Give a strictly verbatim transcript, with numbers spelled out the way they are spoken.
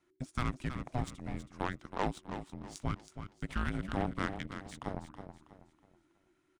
Instead of keeping close to me and trying to rouse me from the sled, the carrier had gone back into his car.